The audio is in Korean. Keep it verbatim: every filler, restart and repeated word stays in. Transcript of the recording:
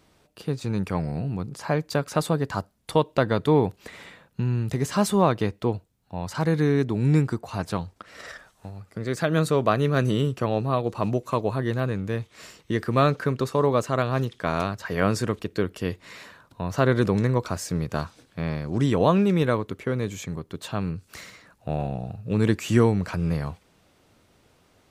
해지는 경우, 뭐 살짝 사소하게 다퉜다가도 음, 되게 사소하게 또 어, 사르르 녹는 그 과정, 어, 굉장히 살면서 많이 많이 경험하고 반복하고 하긴 하는데, 이게 그만큼 또 서로가 사랑하니까 자연스럽게 또 이렇게 어, 사르르 녹는 것 같습니다. 예, 우리 여왕님이라고 또 표현해 주신 것도 참 어, 오늘의 귀여움 같네요.